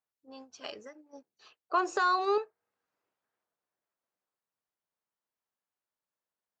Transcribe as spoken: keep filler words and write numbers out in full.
Nhưng chạy rất nhanh. Con sông.